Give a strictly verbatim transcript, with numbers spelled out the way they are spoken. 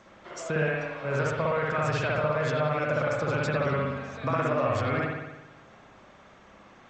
Zespoły klasy światowej, że one teraz to rzeczy robią bardzo dobrze.